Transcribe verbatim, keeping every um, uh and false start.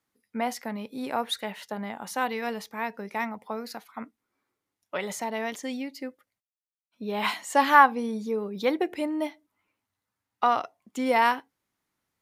maskerne i opskrifterne, og så er det jo ellers bare at gå i gang og prøve sig frem. Og ellers så er der jo altid YouTube. Ja, så har vi jo hjælpepindene, og de er